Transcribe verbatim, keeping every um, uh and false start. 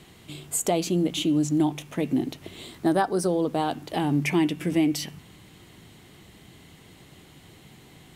stating that she was not pregnant. Now, that was all about um, trying to prevent